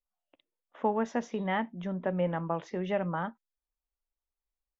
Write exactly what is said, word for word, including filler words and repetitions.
Fou assassinat juntament amb el seu germà.